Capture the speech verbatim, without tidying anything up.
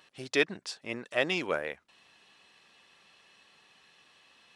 He didn't, in any way.